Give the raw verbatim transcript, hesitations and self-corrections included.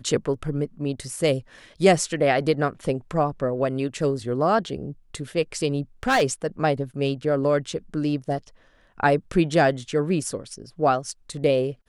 Chip will permit me to say, yesterday I did not think proper, when you chose your lodging, to fix any price that might have made your lordship believe that I prejudged your resources, whilst today